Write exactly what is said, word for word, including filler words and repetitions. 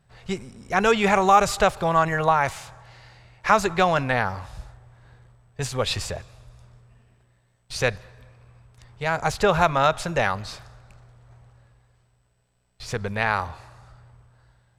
I know you had a lot of stuff going on in your life. How's it going now? This is what she said. She said, yeah, I still have my ups and downs. She said, but now